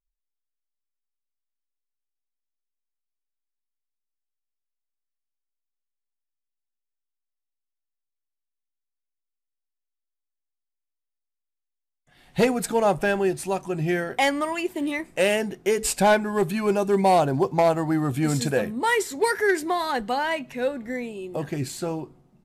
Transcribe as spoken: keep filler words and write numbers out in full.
Hey, what's going on, family? It's Lucklin here. And Little Ethan here. And it's time to review another mod. And what mod are we reviewing this is today? The Mice Workers mod by Code Green. Okay, so